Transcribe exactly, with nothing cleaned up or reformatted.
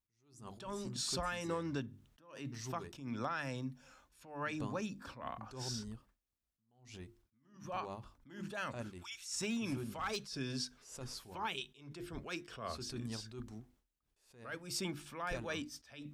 Don't sign on the dotted fucking line for a weight class. Dormir, manger, move boire, up, move down. Aller, We've seen venir, fighters fight in different weight classes. Se tenir debout, faire, right? We've seen flyweights take